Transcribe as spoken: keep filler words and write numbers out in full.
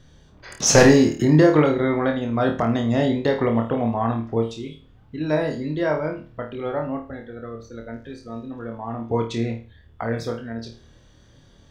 சரி, இந்தியாவுக்குள்ளே இருக்கிறவங்கள நீங்கள் இந்த மாதிரி பண்ணீங்க, இந்தியாவுக்குள்ளே மட்டும் உங்கள் மானம் போச்சு, இல்லை இந்தியாவை பர்டிகுலராக நோட் பண்ணிட்டு இருக்கிற ஒரு சில கண்ட்ரீஸில் வந்து நம்மளுடைய மானம் போச்சு அப்படின்னு சொல்லிட்டு நினச்சி